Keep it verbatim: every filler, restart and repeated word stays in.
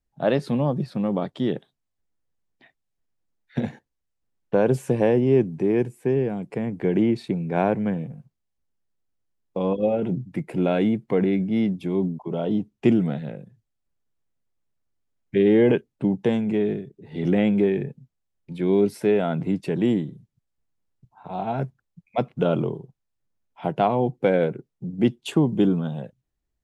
अरे सुनो, अभी सुनो, बाकी है। तरस है ये देर से आंखें गड़ी श्रृंगार में, और दिखलाई पड़ेगी जो गुराई तिल में है। पेड़ टूटेंगे, हिलेंगे, जोर से आंधी चली, हाथ मत डालो, हटाओ पैर, बिच्छू बिल में है।